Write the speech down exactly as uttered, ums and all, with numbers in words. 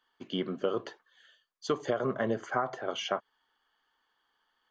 gegeben wird, sofern eine Vaterschaft